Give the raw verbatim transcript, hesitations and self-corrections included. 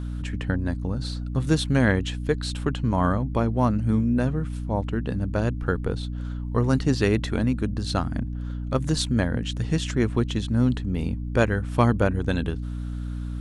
returned Nicholas, of this marriage fixed for tomorrow by one who never faltered in a bad purpose, or lent his aid to any good design, of this marriage, the history of which is known to me better, far better than it is